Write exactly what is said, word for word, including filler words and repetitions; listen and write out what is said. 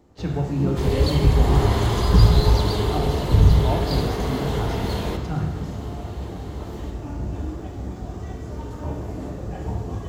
What we know today may be wrong. All things in the passage of time.